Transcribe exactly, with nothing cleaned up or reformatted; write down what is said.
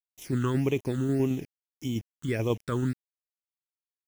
su nombre común y, y adopta un